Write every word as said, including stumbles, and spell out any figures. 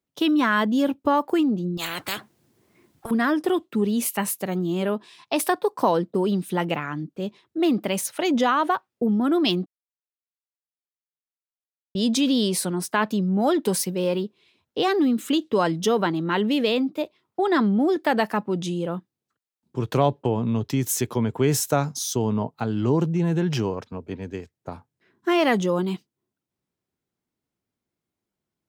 che mi ha a dir poco indignata. Un altro turista straniero è stato colto in flagrante mentre sfregiava un monumento. I vigili sono stati molto severi e hanno inflitto al giovane malvivente una multa da capogiro. Purtroppo notizie come questa sono all'ordine del giorno, Benedetta. Hai ragione.